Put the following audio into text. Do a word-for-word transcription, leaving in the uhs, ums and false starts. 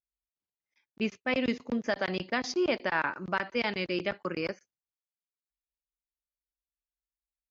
Bizpahiru hizkuntzatan ikasi eta batean ere irakurri ez.